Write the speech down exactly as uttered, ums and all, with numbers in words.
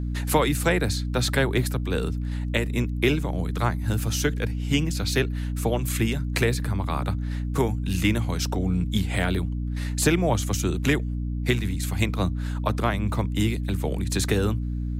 For i fredags, der skrev Ekstra Bladet, at en elleve-årig dreng havde forsøgt at hænge sig selv foran flere klassekammerater på Lindehøjskolen i Herlev. Selvmordsforsøget blev heldigvis forhindret, og drengen kom ikke alvorligt til skade.